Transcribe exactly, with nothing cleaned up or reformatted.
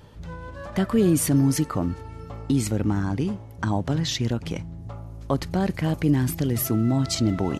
Tako je i sa muzikom. Izvor mali, a obale široke. Od par kapi nastale su moćne bujne.